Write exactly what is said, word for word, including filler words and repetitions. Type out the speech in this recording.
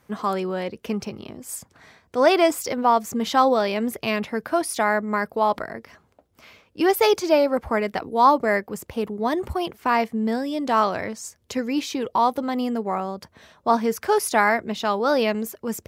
in Hollywood continues. The latest involves Michelle Williams and her co-star Mark Wahlberg. U S A Today reported that Wahlberg was paid one point five million dollars to reshoot All the Money in the World, while his co-star, Michelle Williams, was